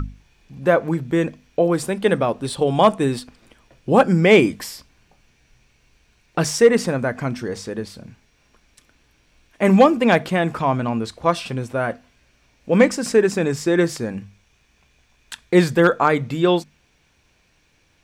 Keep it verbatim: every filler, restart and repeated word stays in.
that we've been always thinking about this whole month is, what makes a citizen of that country a citizen? And one thing I can comment on this question is that what makes a citizen a citizen is their ideals